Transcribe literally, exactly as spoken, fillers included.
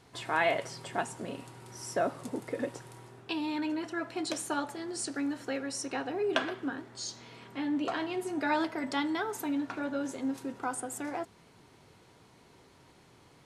Try it, trust me. So good. And I'm gonna throw a pinch of salt in just to bring the flavors together. You don't need much. And the onions and garlic are done now, so I'm gonna throw those in the food processor.